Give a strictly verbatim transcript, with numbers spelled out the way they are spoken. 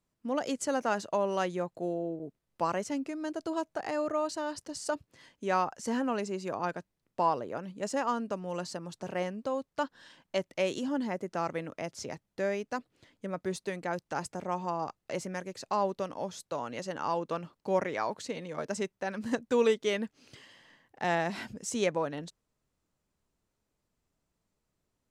Mulla itsellä taisi olla joku parisenkymmentä tuhatta euroa säästössä ja sehän oli siis jo aika paljon ja se antoi mulle semmoista rentoutta, että ei ihan heti tarvinnut etsiä töitä ja mä pystyin käyttämään sitä rahaa esimerkiksi auton ostoon ja sen auton korjauksiin, joita sitten tulikin äh, sievoinen.